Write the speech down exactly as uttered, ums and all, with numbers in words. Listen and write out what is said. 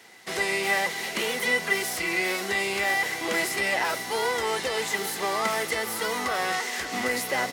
И депрессивные мысли о будущем сводят с ума. Мы с тобой